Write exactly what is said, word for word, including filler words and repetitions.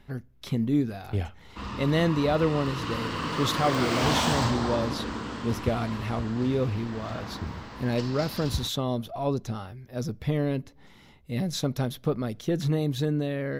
can do that. Yeah. And then the other one is David, just how relational he was with God and how real he was. And I reference the Psalms all the time as a parent, and sometimes put my kids' names in there